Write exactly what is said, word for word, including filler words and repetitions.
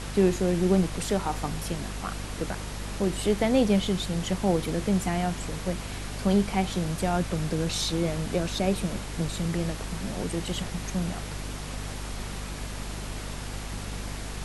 就是说如果你不设好防线的话，对吧？我是在那件事情之后，我觉得更加要学会从一开始你就要懂得识人，要筛选你身边的朋友，我觉得这是很重要的。